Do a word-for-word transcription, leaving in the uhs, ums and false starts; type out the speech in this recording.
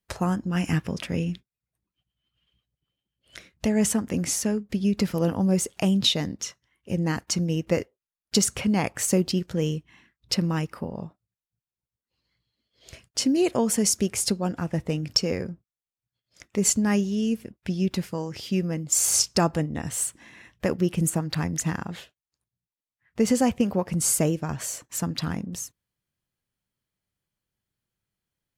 plant my apple tree. There is something so beautiful and almost ancient in that to me that just connects so deeply to my core. To me, it also speaks to one other thing too. This naive, beautiful human stubbornness that we can sometimes have. This is, I think, what can save us sometimes.